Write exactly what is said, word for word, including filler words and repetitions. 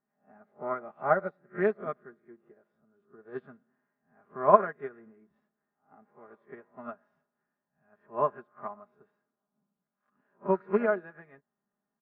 uh, for the harvest, to praise God for His good gifts and His provision uh, for all our daily needs and for His faithfulness uh, to all His promises. Folks, we are living in